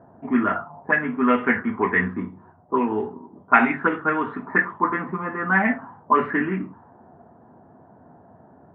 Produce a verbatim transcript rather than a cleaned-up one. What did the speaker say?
सेनिकुलर सेंटिपोटेंसी। तो kali sulph है वो सिक्स एक्स पोटेंसी में देना है और सिली